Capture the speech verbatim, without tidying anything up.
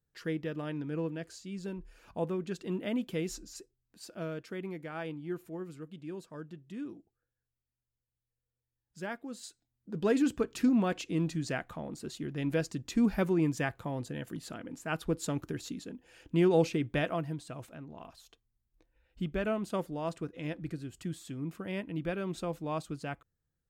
trade deadline in the middle of next season. Although just in any case, uh, trading a guy in year four of his rookie deal is hard to do. Zach was, the Blazers put too much into Zach Collins this year. They invested too heavily in Zach Collins and Anfernee Simons. That's what sunk their season. Neil Olshey bet on himself and lost. He bet on himself lost with Ant because it was too soon for Ant, and he bet on himself lost with Zach